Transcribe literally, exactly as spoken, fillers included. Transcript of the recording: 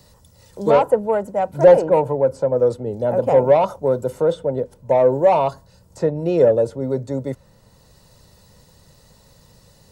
Well, lots of words about praise. Let's go over what some of those mean. Now, okay. the Baruch word, the first one, you, Baruch, to kneel, as we would do before.